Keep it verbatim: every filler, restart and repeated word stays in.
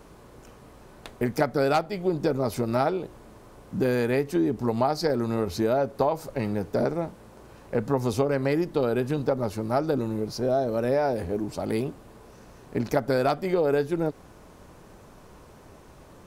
El catedrático internacional de Derecho y Diplomacia de la Universidad de Tufts en Inglaterra, el profesor emérito de Derecho Internacional de la Universidad Hebrea de Jerusalén, el catedrático de Derecho